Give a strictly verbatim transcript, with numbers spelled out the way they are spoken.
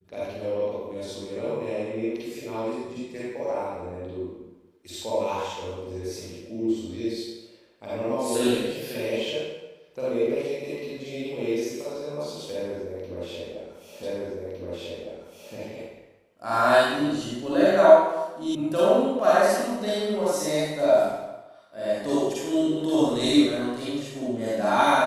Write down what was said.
aqui na Europa começa o verão, e aí no final de, de temporada, né, do escolástico, vamos dizer assim, de curso disso, aí normalmente a gente fecha também para a gente ter aquele dinheiro extra e fazer nossas férias, né, que vai chegar, férias, né, que vai chegar. Ah, entendi, pô, legal. E, então parece que não tem uma certa, é, to, tipo um torneio, né, não tem tipo medalha.